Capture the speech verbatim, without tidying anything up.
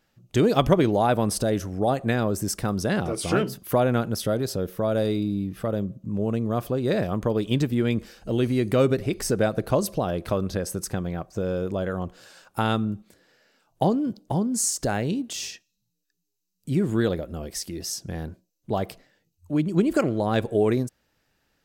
doing. I'm probably live on stage right now as this comes out. That's right? true. It's Friday night in Australia, so Friday Friday morning roughly. Yeah, I'm probably interviewing Olivia Gobert Hicks about the cosplay contest that's coming up the later on. Um, on on stage, you've really got no excuse, man. Like when when you've got a live audience,